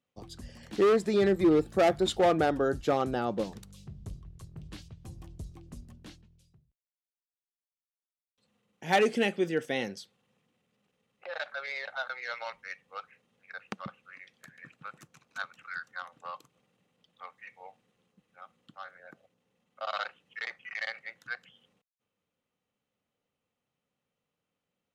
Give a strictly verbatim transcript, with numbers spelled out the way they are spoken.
Here's the interview with practice squad member John Nowbone. How do you connect with your fans? Yeah, I mean, I mean, I'm on Facebook. I guess possibly Facebook. I have a Twitter account as well. So people, you know, find me at uh, J T N eighty-six.